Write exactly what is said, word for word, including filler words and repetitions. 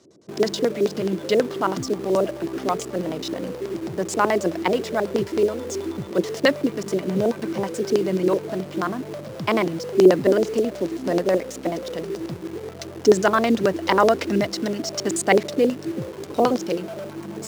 distributing gib plasterboard across the nation, the size of eight rugby fields, with fifty percent more capacity than the Auckland plant, and the ability for further expansion. Designed with our commitment to safety, quality,